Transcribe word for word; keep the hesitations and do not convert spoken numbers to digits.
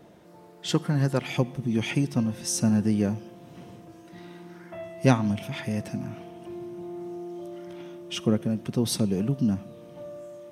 شكرا هذا الحب بيحيطنا في السنة دي، يعمل في حياتنا. أشكرك أنك بتوصل لقلوبنا